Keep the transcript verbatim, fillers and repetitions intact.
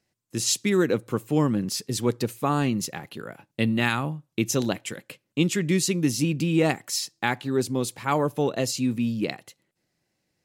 The spirit of performance is what defines Acura, and now it's electric. Introducing the Z D X, Acura's most powerful S U V yet.